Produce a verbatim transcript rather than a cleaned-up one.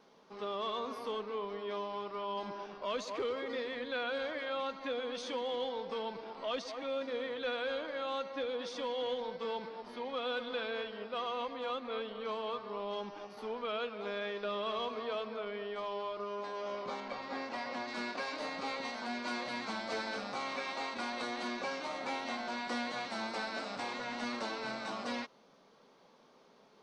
Soruyorum, aşkın ile ateş oldum, aşkın ile ateş oldum. Su ver Leyla'm yanıyorum, su ver Leyla'm yanıyorum.